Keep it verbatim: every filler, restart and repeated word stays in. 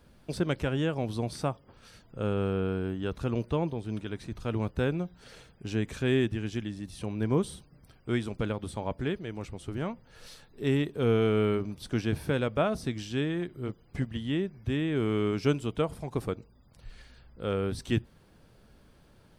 commencé ma carrière en faisant ça. Euh, il y a très longtemps, dans une galaxie très lointaine, j'ai créé et dirigé les éditions Mnemos. Eux, ils n'ont pas l'air de s'en rappeler, mais moi, je m'en souviens. Et euh, ce que j'ai fait là-bas, c'est que j'ai euh, publié des euh, jeunes auteurs francophones. Euh, ce qui est